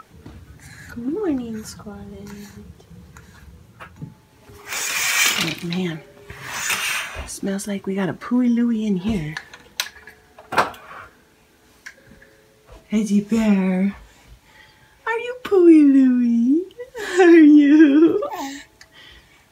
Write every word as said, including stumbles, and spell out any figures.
Good morning, Scarlett. Oh, man. Smells like we got a Pooey Louie in here. Teddy bear. Are you Pooey Louie? Are you?